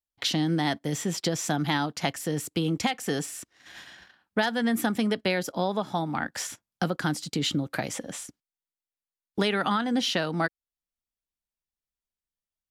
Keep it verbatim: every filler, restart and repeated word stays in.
that this is just somehow Texas being Texas, rather than something that bears all the hallmarks of a constitutional crisis. Later on in the show, Mark